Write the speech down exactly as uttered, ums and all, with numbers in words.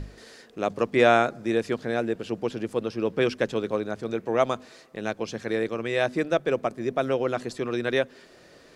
La propia Dirección General de Presupuestos y Fondos Europeos, que ha hecho de coordinación del programa en la Consejería de Economía y Hacienda, pero participan luego en la gestión ordinaria